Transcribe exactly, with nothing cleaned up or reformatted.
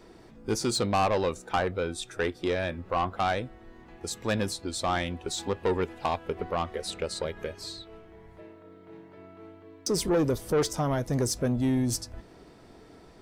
This is a model of Kaiba's trachea and bronchi. The splint is designed to slip over the top of the bronchus, just like this. This is really the first time I think it's been used